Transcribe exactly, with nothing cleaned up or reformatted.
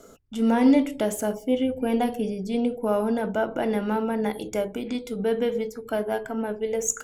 Jumanne tutasafiri kwenda kijijini kuwaona baba na mama na itabidi tubebe vitu kadhaa kama vile